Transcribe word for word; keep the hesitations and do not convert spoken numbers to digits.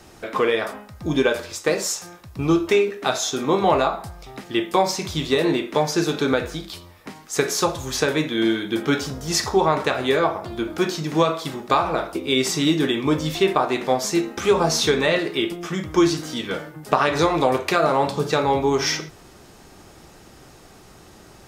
la colère ou de la tristesse, notez à ce moment-là les pensées qui viennent, les pensées automatiques, cette sorte, vous savez, de, de petits discours intérieurs, de petites voix qui vous parlent, et essayez de les modifier par des pensées plus rationnelles et plus positives. Par exemple, dans le cas d'un entretien d'embauche,